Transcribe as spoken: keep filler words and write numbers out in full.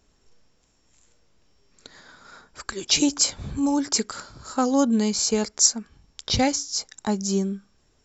включить мультик холодное сердце часть один